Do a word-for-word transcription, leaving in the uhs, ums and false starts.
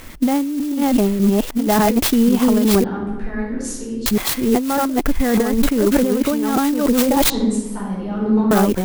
Then again, that she Helen went on preparing her speech, and Margaret prepared one too, for they were going out to a discussion in society on the morrow.